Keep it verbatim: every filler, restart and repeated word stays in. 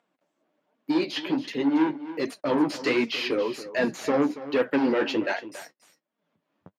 Each continued its own stage shows and sold different merchandise.